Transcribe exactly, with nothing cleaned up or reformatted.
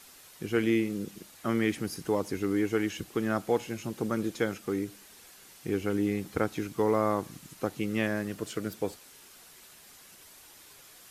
jeżeli, a my mieliśmy sytuację, żeby jeżeli szybko nie napoczniesz, no to będzie ciężko i jeżeli tracisz gola w taki nie, niepotrzebny sposób.